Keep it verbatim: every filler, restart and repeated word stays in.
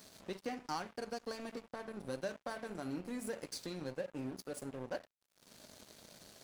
which can alter the climatic patterns, weather patterns, and increase the extreme weather events present over that